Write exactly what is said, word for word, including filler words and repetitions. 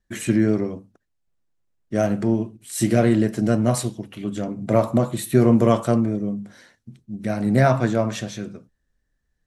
Öksürüyorum. Yani bu sigara illetinden nasıl kurtulacağım? Bırakmak istiyorum, bırakamıyorum. Yani ne yapacağımı şaşırdım.